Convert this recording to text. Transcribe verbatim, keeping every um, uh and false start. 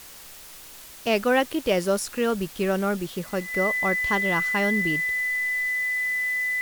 এগৰাকী তেজষ্ক্ৰিয় বিকিৰণৰ বিশেষজ্ঞ অৰ্থাৎ ৰাসায়নবিদ